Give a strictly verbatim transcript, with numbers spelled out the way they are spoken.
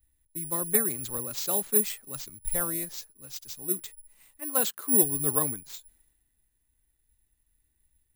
The barbarians were less selfish, less imperious, less dissolute, and less cruel than the Romans.